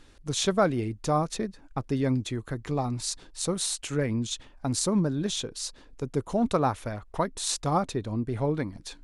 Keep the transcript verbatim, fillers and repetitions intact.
The Chevalier darted at the young Duke a glance so strange and so malicious that the Comte de la Fère quite started on beholding it.